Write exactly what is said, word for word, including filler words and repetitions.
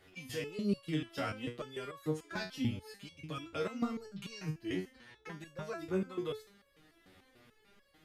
Widzenie Kielczanie, pan Jarosław Kaczyński i pan Roman Giertych kandydować będą do